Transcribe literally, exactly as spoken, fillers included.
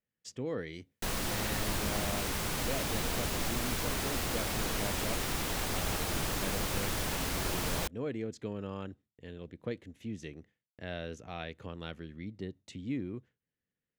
story. And uh, yeah, there's a couple movies I will definitely catch up. Uh, I don't think I have no idea what's going on, and it'll be quite confusing as I Con Lavery read it to you.